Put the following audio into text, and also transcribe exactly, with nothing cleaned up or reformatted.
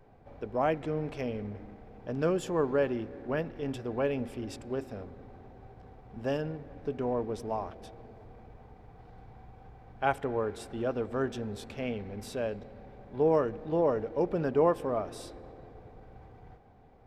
The bridegroom came, and those who were ready went into the wedding feast with him. Then the door was locked. Afterwards, the other virgins came and said, "Lord, Lord, open the door for us."